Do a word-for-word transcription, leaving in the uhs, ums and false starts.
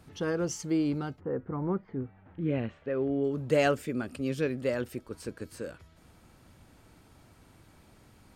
Večeras vi imate promociju? Jeste, u Delfima, knjižari Delfi kod S K C-a.